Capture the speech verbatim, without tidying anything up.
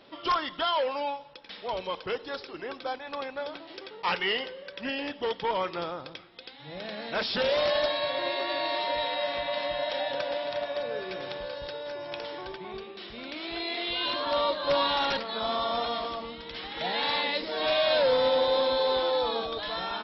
jó ìgbẹ́ ọ̀run wọn mọ̀ pé Jésù ní ń bẹ nínú iná àní ní gbogbo ọ̀nà ẹ ṣé. ní gbogbo ọ̀nà.